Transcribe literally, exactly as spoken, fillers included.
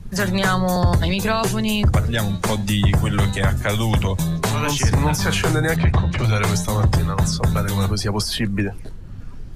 Torniamo ai microfoni. Parliamo un po' di quello che è accaduto. Non si, non si accende neanche il computer questa mattina, non so bene come sia possibile.